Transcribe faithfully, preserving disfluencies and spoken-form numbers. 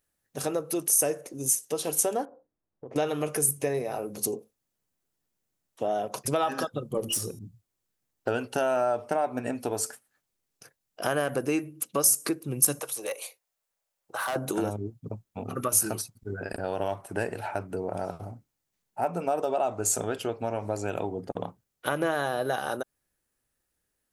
دخلنا بطولة الصعيد ل ستاشر سنة، وطلعنا المركز التاني على البطولة. فكنت بلعب كارتر برضه. طب انت بتلعب من امتى باسكت؟ أنا بديت باسكت من ستة ابتدائي لحد أولى، انا أربع من سنين. خمسة ابتدائي او رابعة ابتدائي لحد بقى، لحد النهارده بلعب، بس ما بقتش بتمرن بقى زي الاول طبعا. أنا لا أنا